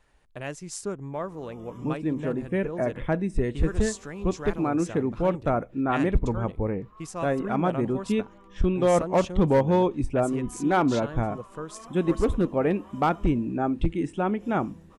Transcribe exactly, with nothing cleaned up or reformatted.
And as he stood marveling what mighty men had builded it, হাদিসে এসেছে প্রত্যেক মানুষের উপর তার নামের প্রভাব পড়ে তাই আমাদের উচিত সুন্দর অর্থবহ ইসলামিক নাম রাখা যদি প্রশ্ন করেন বাতিন নামটি কি ইসলামিক নাম